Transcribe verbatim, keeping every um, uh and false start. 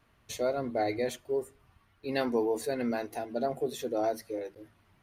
شوهرم برگشت گفت اینم با گفتن من تنبلم خودشو راحت کرده.